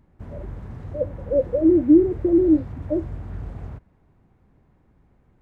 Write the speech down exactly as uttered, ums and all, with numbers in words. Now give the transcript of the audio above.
Ele vira aquele...